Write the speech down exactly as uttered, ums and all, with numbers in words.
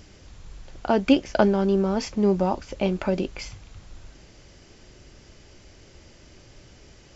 Addicts Anonymous Nubox and Perdix